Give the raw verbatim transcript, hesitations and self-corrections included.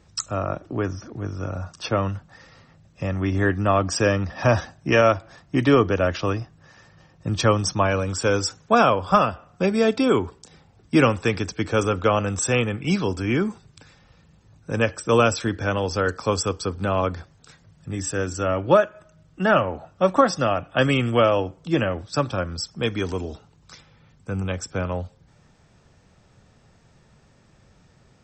uh, with with uh, Chone, and we heard Nog saying, huh, yeah, you do a bit actually. And Chone, smiling, says, wow, huh, maybe I do. You don't think it's because I've gone insane and evil, do you? The next, the last three panels are close-ups of Nog, and he says, uh, what? No, of course not. I mean, well, you know, sometimes, maybe a little. Then the next panel.